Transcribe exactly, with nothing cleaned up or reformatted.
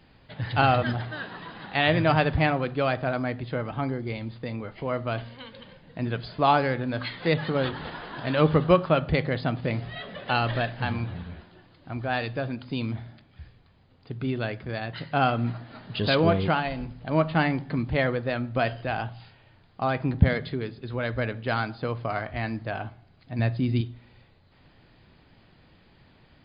Um, and I didn't know how the panel would go. I thought it might be sort of a Hunger Games thing where four of us ended up slaughtered and the fifth was an Oprah Book Club pick or something. Uh, but I'm I'm glad it doesn't seem to be like that. Um, Just so I won't wait. try and I won't try and compare with them, but uh, all I can compare it to is, is what I've read of John so far, and uh, and that's easy.